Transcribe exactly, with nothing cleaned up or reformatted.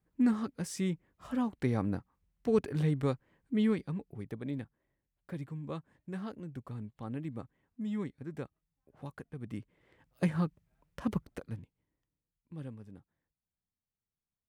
ꯅꯍꯥꯛ ꯑꯁꯤ ꯍꯔꯥꯎ ꯇꯌꯥꯝꯅ ꯄꯣꯠ ꯂꯩꯕ ꯃꯤꯑꯣꯏ ꯑꯃ ꯑꯣꯏꯗꯕꯅꯤꯅ, ꯀꯔꯤꯒꯨꯝꯕ ꯅꯍꯥꯛꯅ ꯗꯨꯀꯥꯟ ꯄꯥꯟꯅꯔꯤꯕ ꯃꯤꯑꯣꯏ ꯑꯗꯨꯗ ꯋꯥꯀꯠꯂꯕꯗꯤ ꯑꯩꯍꯥꯛ ꯊꯕꯛ ꯇꯠꯂꯅꯤ, ꯃꯔꯝ ꯑꯗꯨꯅ